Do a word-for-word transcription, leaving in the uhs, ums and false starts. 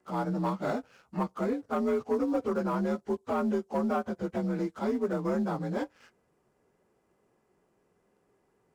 காரணமாக மக்கள் தங்கள் குடும்பத்துடனான புத்தாண்டு கொண்டாட்ட திட்டங்களை கைவிட வேண்டாம் என